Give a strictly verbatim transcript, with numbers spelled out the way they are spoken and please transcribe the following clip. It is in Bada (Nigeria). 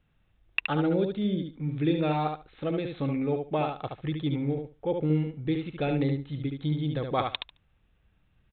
Anangoti mvlenga srame son lokpa Afriki nungo kokun besi kan nenti bekinji ndakpa.